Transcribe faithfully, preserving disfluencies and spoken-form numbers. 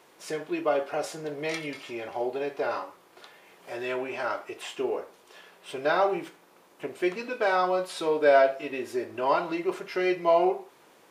simply by pressing the menu key and holding it down. And there we have it stored. So now we've configured the balance so that it is in non-legal for trade mode.